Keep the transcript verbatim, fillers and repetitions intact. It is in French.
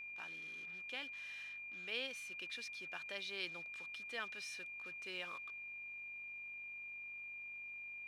parler nickel, mais c'est quelque chose qui est partagé. Et donc pour quitter un peu ce côté hein,